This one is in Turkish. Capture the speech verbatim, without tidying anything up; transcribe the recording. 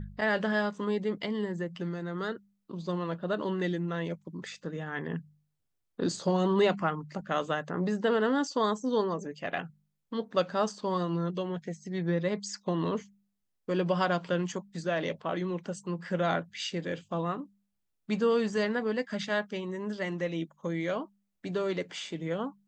Herhalde hayatımda yediğim en lezzetli menemen bu zamana kadar onun elinden yapılmıştır yani. Böyle soğanlı yapar mutlaka zaten. Bizde menemen soğansız olmaz bir kere. Mutlaka soğanı, domatesi, biberi hepsi konur. Böyle baharatlarını çok güzel yapar. Yumurtasını kırar, pişirir falan. Bir de o üzerine böyle kaşar peynirini rendeleyip koyuyor. Bir de öyle pişiriyor.